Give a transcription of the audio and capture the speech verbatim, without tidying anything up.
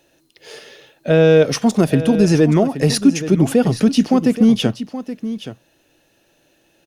Heu, je pense qu'on a fait le tour des événements. Est-ce que tu peux nous faire un petit point technique?